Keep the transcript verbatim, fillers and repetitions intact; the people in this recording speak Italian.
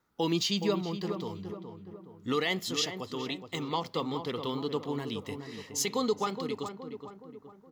Omicidio a Monterotondo. Lorenzo Sciacquatori è morto a Monterotondo dopo una lite. Secondo quanto ricostruito